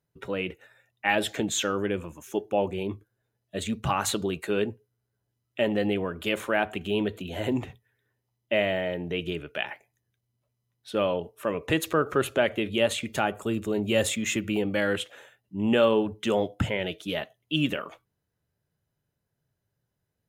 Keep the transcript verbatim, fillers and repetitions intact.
played as conservative of a football game as you possibly could. And then they were gift wrapped a game at the end and they gave it back. So from a Pittsburgh perspective, yes, you tied Cleveland. Yes, you should be embarrassed. No, don't panic yet either.